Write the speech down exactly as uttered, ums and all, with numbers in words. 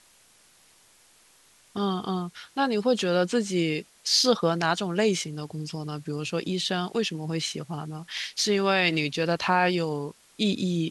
嗯嗯，那你会觉得自己适合哪种类型的工作呢？比如说医生，为什么会喜欢呢？是因为你觉得它有意义，